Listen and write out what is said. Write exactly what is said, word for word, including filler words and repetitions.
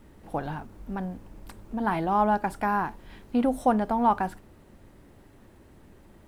ผลแล้วครับมันมันหลายรอบแล้วกัสก้านี่ทุกคนจะต้องรอกัส